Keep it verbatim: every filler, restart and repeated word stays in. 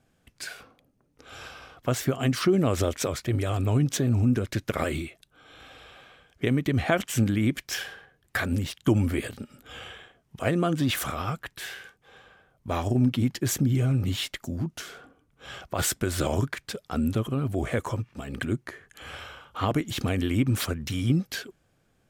Was für ein schöner Satz aus dem Jahr neunzehnhundertdrei. Wer mit dem Herzen lebt, kann nicht dumm werden, weil man sich fragt, warum geht es mir nicht gut? Was besorgt andere? Woher kommt mein Glück? Habe ich mein Leben verdient